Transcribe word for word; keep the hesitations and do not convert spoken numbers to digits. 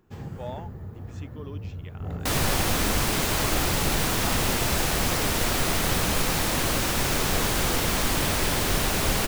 Un po' di psicologia.